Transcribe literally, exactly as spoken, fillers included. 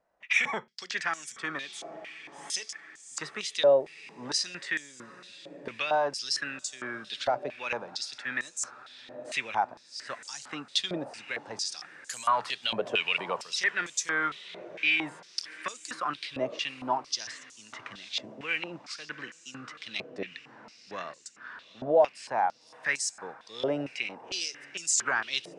Put your tongue for two minutes. Sit. Just be still. Listen to the birds. Listen to the traffic. Whatever. Just for two minutes. See what happens. So I think two minutes is a great place to start. Kamal, tip number two. What have you got for us? Tip number two is focus on connection, not just interconnection. We're in an incredibly interconnected world. WhatsApp, Facebook, LinkedIn, Instagram, it's